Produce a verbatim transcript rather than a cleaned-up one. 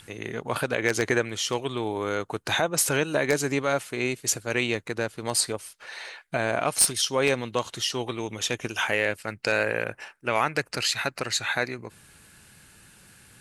إيه، واخد اجازه كده من الشغل، وكنت حابب استغل الاجازه دي بقى في ايه، في سفريه كده، في مصيف. آه، افصل شويه من ضغط الشغل ومشاكل الحياه. فانت آه، لو عندك ترشيحات ترشحها لي يبقى.